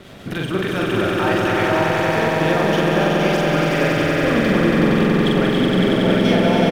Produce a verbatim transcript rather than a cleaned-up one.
Tres bloques de altura. A esta que vamos a hacer, le vamos a dar este bloque de aquí. Por último, por aquí, por aquí, por aquí.